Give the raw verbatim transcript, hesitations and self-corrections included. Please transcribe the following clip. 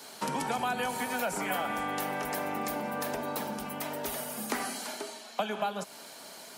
O camaleão que diz assim, ó. Olha o balanço.